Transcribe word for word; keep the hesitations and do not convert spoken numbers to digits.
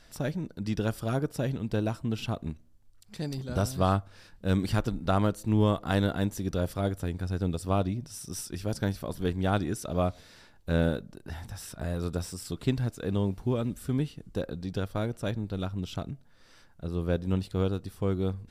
Zeichen, die drei Fragezeichen und der lachende Schatten. Kenn ich leider Das war, ähm, ich hatte damals nur eine einzige drei Fragezeichen Kassette und das war die. Das ist, ich weiß gar nicht, aus welchem Jahr die ist, aber äh, das, also das ist so Kindheitserinnerung pur an für mich, der, die drei Fragezeichen und der lachende Schatten. Also wer die noch nicht gehört hat, die Folge,